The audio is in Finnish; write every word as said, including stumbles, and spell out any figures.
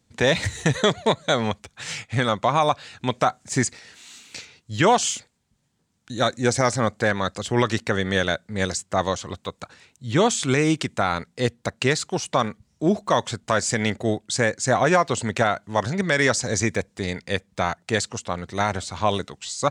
Te, mutta heillä on pahalla. Mutta siis jos, ja, ja sä sanot Teemu, että sullakin kävi miele, mielessä, että tämä voisi olla totta. Jos leikitään, että keskustan uhkaukset tai se, niin kuin, se, se ajatus, mikä varsinkin mediassa esitettiin, että keskusta on nyt lähdössä hallituksessa,